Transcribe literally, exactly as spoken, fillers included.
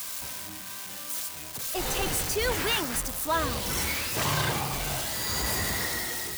It takes two wings to fly.